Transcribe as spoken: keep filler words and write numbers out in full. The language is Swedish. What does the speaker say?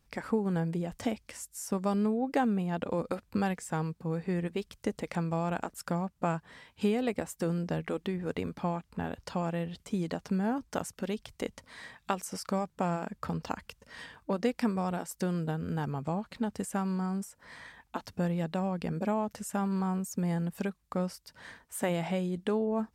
kommunikationen via text. Så var noga med och uppmärksam på hur viktigt det kan vara att skapa heliga stunder då du och din partner tar er tid att mötas på riktigt. Alltså skapa kontakt. Och det kan vara stunden när man vaknar tillsammans, att börja dagen bra tillsammans med en frukost, säga hej då,